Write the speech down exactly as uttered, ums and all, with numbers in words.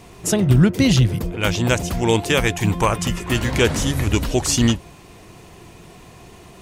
cinq de l'E P G V. La gymnastique volontaire est une pratique éducative de proximité.